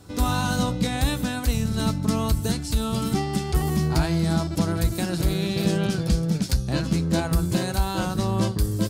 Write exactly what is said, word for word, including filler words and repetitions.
Tatuado que me brinda protección. Allá por Bakersfield, en mi carro alterado,